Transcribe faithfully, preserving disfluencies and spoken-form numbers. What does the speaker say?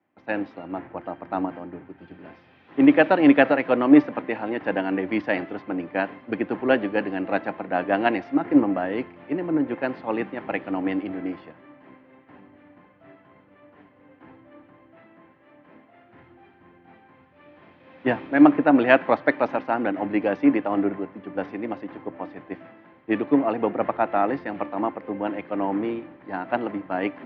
persen selama kuartal pertama tahun dua ribu tujuh belas. Indikator-indikator ekonomi seperti halnya cadangan devisa yang terus meningkat, begitu pula juga dengan neraca perdagangan yang semakin membaik, ini menunjukkan solidnya perekonomian Indonesia. Ya, memang kita melihat prospek pasar saham dan obligasi di tahun dua ribu tujuh belas ini masih cukup positif. Didukung oleh beberapa katalis, yang pertama pertumbuhan ekonomi yang akan lebih baik